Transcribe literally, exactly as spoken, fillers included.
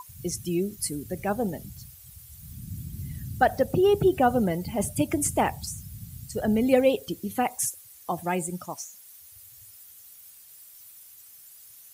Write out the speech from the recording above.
is due to the government. But the P A P government has taken steps to ameliorate the effects of rising costs.